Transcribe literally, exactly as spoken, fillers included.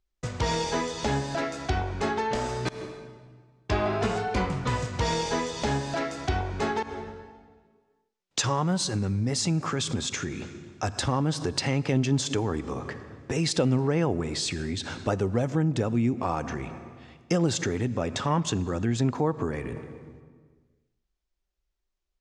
Thomas and the Missing Christmas Tree, a Thomas the Tank Engine storybook, based on the Railway series by the Reverend W. Awdry, illustrated by Thompson Brothers Incorporated.